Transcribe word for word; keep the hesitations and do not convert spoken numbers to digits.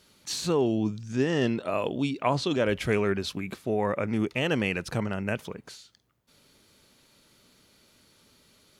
So then uh, we also got a trailer this week for a new anime that's coming on Netflix.